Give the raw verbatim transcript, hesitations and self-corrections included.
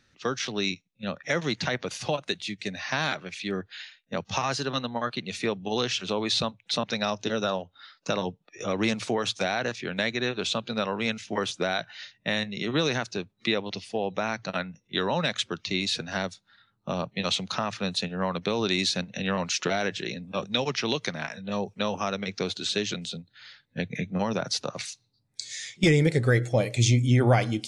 virtually, you know, every type of thought that you can have. If you're, you know, positive on the market and you feel bullish, there's always some something out there that'll that'll uh, reinforce that. If you're negative, there's something that'll reinforce that. And you really have to be able to fall back on your own expertise and have, uh, you know, some confidence in your own abilities and, and your own strategy, and know, know what you're looking at, and know know how to make those decisions, and ignore that stuff. You know, you make a great point, because you, you're right. You